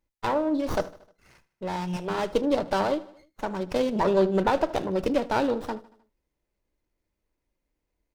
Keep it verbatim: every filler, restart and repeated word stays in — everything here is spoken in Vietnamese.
báo với sụp là ngày mai chín giờ tới, xong rồi cái mọi người mình báo tất cả mọi người chín giờ tới luôn, xong